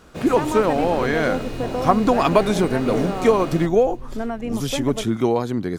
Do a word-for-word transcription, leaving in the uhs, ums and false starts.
필요 없어요. 예. 감동 안 받으셔도 됩니다. 웃겨드리고 웃으시고 즐거워하시면 되겠습니다.